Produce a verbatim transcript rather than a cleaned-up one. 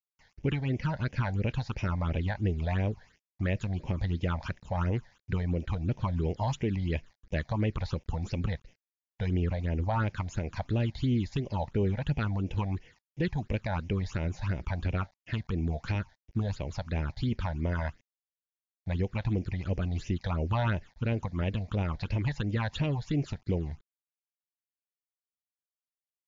บริเวณข้างอาคารรัฐสภามาระยะหนึ่งแล้วแม้จะมีความพยายามขัดขวางโดยมณฑลนครหลวงออสเตรเลียแต่ก็ไม่ประสบผลสำเร็จโดยมีรายงานว่าคำสั่งขับไล่ที่ซึ่งออกโดยรัฐบาลมณฑลได้ถูกประกาศโดยศาลสหพันธรัฐให้เป็นโมฆะเมื่อสองสัปดาห์ที่ผ่านมานายกรัฐมนตรีอัลบานีซีกล่าวว่าร่างกฎหมายดังกล่าวจะทำให้สัญญาเช่าสิ้นสุดลง